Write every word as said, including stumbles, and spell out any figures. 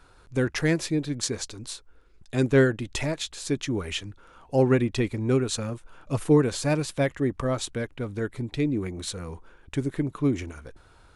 their transient existence, and their detached situation, already taken notice of, afford a satisfactory prospect of their continuing so to the conclusion of it.